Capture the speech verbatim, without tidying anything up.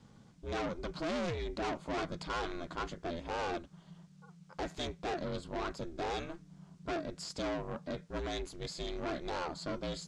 Now, the play doubtful at the time, the contract that he had, I think that it was warranted then, but it's still, it remains to be seen right now. So there's